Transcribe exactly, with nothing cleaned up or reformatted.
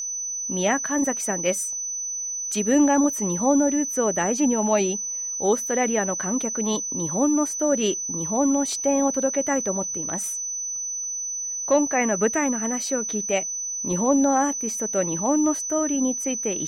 宮神崎さんです。自分が持つ日本のルーツを大事に思い、オーストラリアの観客に日本のストーリー、日本の視点を届けたいと思っています。今回の舞台の話を聞いて、日本のアーティストと日本のストーリーについて一